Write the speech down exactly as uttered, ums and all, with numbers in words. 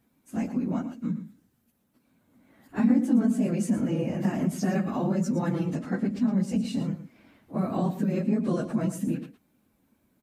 It's like we want them. I heard someone say recently that instead of always wanting the perfect conversation or all three of your bullet points to be